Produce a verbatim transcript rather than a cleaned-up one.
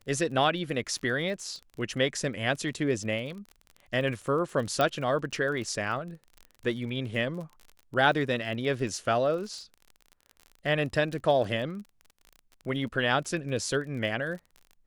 Is it not even experience which makes him answer to his name, and infer from such an arbitrary sound that you mean him rather than any of his fellows, and intend to call him when you pronounce it in a certain manner,